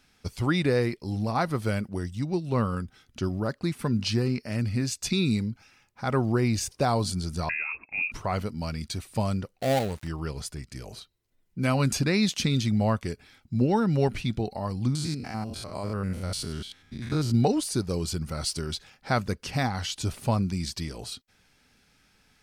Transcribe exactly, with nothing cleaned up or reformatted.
a three-day live event where you will learn directly from Jay and his team how to raise thousands of dollars in private money to fund all of your real estate deals. Now, in today's changing market, more and more people are losing out to other investors because most of those investors have the cash to fund these deals.